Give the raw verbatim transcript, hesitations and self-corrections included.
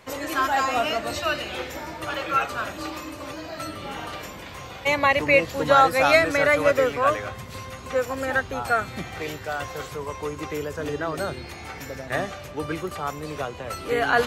हमारी पेट पूजा हो गई है। मेरा ये देखो देखो मेरा टीका। तिल का सरसों का कोई भी तेल ऐसा लेना हो ना है वो बिल्कुल सामने निकालता है। ये